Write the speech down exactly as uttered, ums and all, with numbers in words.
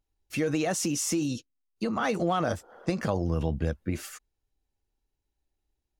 if you're the S E C, you might want to think a little bit before